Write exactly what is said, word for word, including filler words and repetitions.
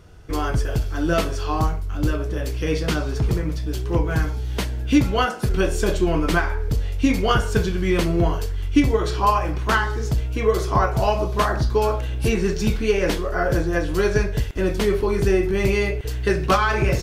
mindset. I love his heart. I love his dedication. I love his commitment to this program. He wants to put Central on the map. He wants Central to be number one. He works hard in practice. He works hard off the practice court. His, his G P A has, has, has risen in the three or four years that he's been here. His body has